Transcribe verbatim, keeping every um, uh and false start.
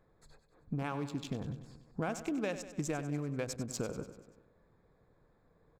Now is your chance. Rask Invest is our new investment service.